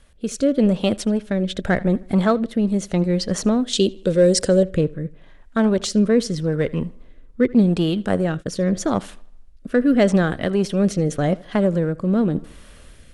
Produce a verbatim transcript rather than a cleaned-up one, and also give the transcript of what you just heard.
He stood in the handsomely furnished apartment and held between his fingers a small sheet of rose-colored paper, on which some verses were written, written indeed by the officer himself, for who has not, at least once in his life, had a lyrical moment?